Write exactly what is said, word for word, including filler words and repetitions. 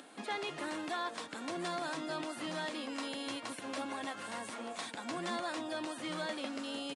chanikanga amuna wanga muzivalini kusunga mwana kazi amuna wanga muzivalini